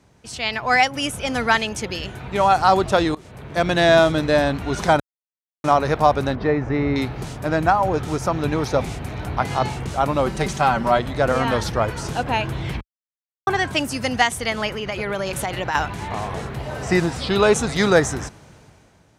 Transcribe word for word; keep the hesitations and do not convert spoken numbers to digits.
Or at least in the running to be? You know, I, I would tell you Eminem, and then was kind of out of hip hop, and then Jay-Z, and then now with, with some of the newer stuff, I, I, I don't know, it takes time, right? You got to yeah. earn those stripes. Okay. One of the things you've invested in lately that you're really excited about? Uh, see the shoelaces? U-laces.